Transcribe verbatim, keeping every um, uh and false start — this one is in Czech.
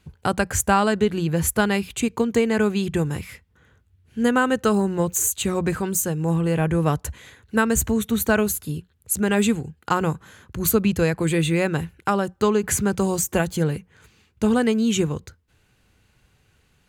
a tak stále bydlí ve stanech či kontejnerových domech. Nemáme toho moc, z čeho bychom se mohli radovat. Máme spoustu starostí. Jsme naživu, ano, působí to jako, že žijeme, ale tolik jsme toho ztratili. Tohle není život.